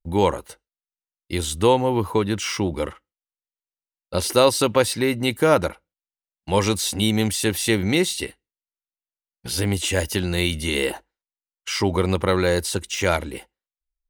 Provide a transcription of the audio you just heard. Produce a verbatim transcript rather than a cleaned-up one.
Город. Из дома выходит Шугар. Остался последний кадр. Может, снимемся все вместе? Замечательная идея. Шугар направляется к Чарли.